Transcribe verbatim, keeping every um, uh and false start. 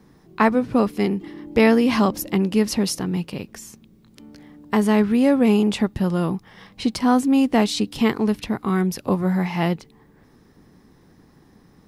Ibuprofen barely helps and gives her stomach aches. As I rearrange her pillow, she tells me that she can't lift her arms over her head.